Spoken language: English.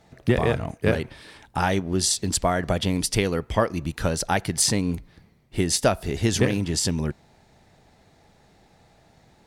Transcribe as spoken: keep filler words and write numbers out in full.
yeah, Bono, yeah, yeah. right? I was inspired by James Taylor partly because I could sing his stuff. His yeah. range is similar.